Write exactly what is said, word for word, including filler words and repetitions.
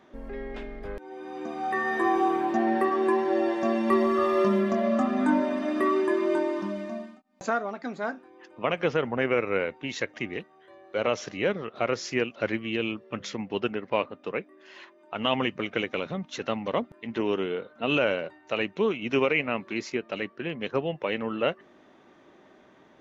Sir வணக்கம் sir. வணக்கம் sir. முனைவர் பி சக்திவேல், பேராசிரியர், அரசியல் அறிவியல் மற்றும் பொது நிர்வாகத்துறை, அண்ணாமலை பல்கலைக்கழகம், சிதம்பரம். இன்று ஒரு நல்ல தலைப்பு, இதுவரை நாம் பேசிய தலைப்பில் மிகவும் பயனுள்ள